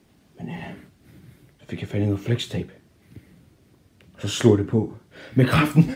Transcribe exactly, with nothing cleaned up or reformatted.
Men øh, så fik jeg fat i noget flextape. Så slog det på med kraften.